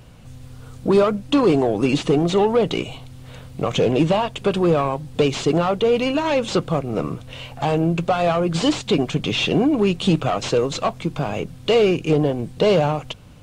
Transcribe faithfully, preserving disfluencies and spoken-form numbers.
We are doing all these things already. Not only that, but we are basing our daily lives upon them, and by our existing tradition we keep ourselves occupied day in and day out